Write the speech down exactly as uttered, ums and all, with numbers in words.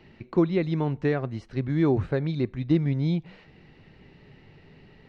colis alimentaires distribués aux familles les plus démunies